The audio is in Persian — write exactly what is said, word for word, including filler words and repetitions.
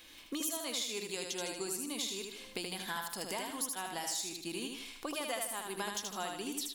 میزان شیر یا جایگزین شیر بین هفت تا ده روز قبل از شیرگیری باید از تقریباً چهار لیتر